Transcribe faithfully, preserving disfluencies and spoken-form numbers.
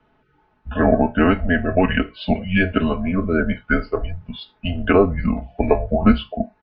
Revoloteaba en mi memoria, sonriente en la niebla de mis pensamientos, ingrávido, funambulesco.